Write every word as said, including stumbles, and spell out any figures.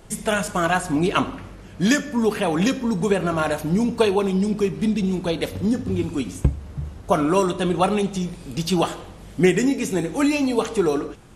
transparence mu ngi am lépp lu xew lépp lu gouvernement def ñu ngi koy wane ñu ngi koy bind ñu ngi koy def ñëpp ngeen koy gis kon loolu tamit war nañ ci di ci wax mais dañuy gis na ne au lieu ñuy wax ci loolu